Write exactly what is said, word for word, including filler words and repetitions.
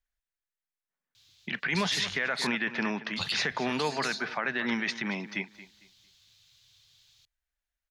Il primo si schiera con i detenuti, il secondo vorrebbe fare degli investimenti.